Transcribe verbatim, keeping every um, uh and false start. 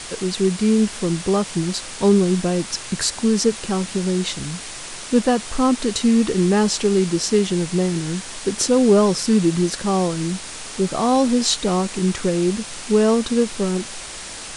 that was redeemed from bluffness only by its exquisite calculation. With that promptitude and masterly decision of manner that so well suited his calling, with all his stock in trade well to the front,